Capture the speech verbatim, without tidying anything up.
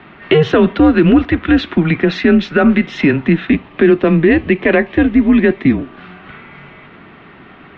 És autor de múltiples publicacions d'àmbit científic, però també de caràcter divulgatiu.